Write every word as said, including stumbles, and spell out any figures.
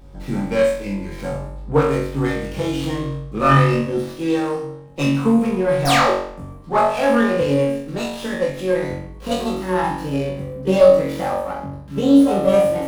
to invest in yourself. Whether it's through education, learning a new skill, improving your health, whatever it is, make sure that you're taking time to build yourself up. These investments